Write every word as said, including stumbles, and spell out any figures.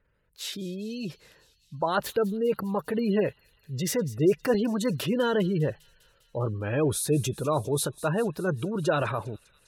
छी! बाथटब में एक मकड़ी है जिसे देखकर ही मुझे घिन आ रही है और मैं उससे जितना हो सकता है उतना दूर जा रहा हूँ।